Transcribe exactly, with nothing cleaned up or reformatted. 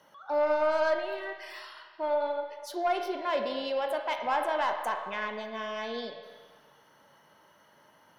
เออเนี่ยเออช่วยคิดหน่อยดีว่าจะแต่ว่าจะแบบจัดงานยังไง